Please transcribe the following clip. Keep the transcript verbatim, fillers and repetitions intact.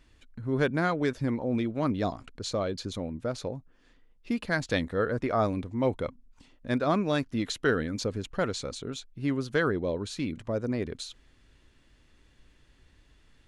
who had now with him only one yacht besides his own vessel, he cast anchor at the island of Mocha, and unlike the experience of his predecessors, he was very well received by the natives.